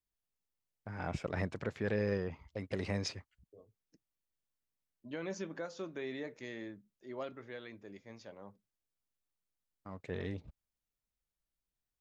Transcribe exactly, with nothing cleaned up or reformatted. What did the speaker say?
Ah, o sea, la gente prefiere la inteligencia. Yo en ese caso te diría que igual prefiero la inteligencia, ¿no? Ok.